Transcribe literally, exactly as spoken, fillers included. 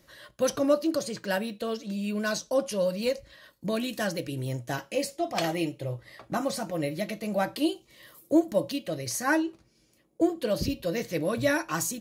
Pues como cinco o seis clavitos y unas ocho o diez bolitas de pimienta. Esto para adentro. Vamos a poner, ya que tengo aquí, un poquito de sal, un trocito de cebolla, así